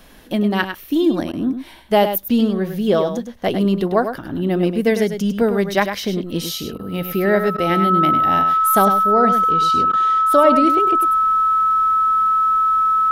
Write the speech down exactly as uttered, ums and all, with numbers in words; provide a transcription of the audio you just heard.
in that feeling that's being revealed that you need to work on. You know, maybe there's a deeper rejection issue, you know, fear of abandonment, a self-worth issue. So I do think it's